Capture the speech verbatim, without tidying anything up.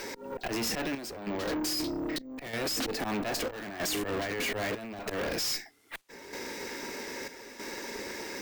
As he said in his own words, Paris, the town best organized for a writer to write in that there is.